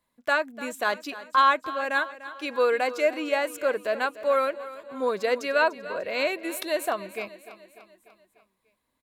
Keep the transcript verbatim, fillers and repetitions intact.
ताक दिसाचीं आठ वरां कीबोर्डाचेर रियाज करतना पळोवन म्हज्या जिवाक बरें दिसलें सामकें.